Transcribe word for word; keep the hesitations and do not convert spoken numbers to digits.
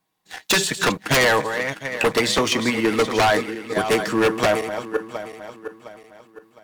just to compare what their social media look like, what their career platform.